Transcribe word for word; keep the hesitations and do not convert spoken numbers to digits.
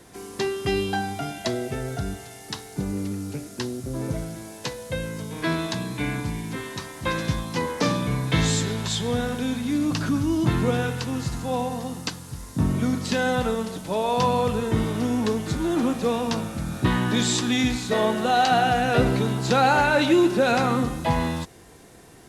Since when did you cook breakfast for Lieutenant Paul in ruined Mirador? This lease on life can tie you down.